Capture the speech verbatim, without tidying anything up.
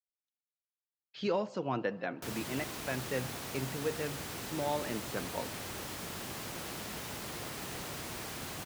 He also wanted them to be inexpensive, intuitive, small, and simple.